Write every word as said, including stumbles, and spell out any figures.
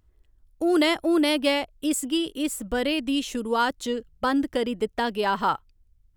हुनै हुनै गै इसगी इस ब'रे दी शुरुआत च बंद करी दित्ता गेआ हा।